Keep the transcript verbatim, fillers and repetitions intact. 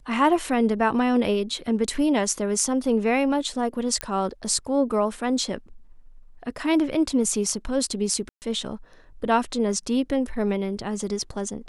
I had a friend about my own age, and between us there was something very much like what is called a schoolgirl friendship. A kind of intimacy supposed to be superficial, but often as deep and permanent as it is pleasant.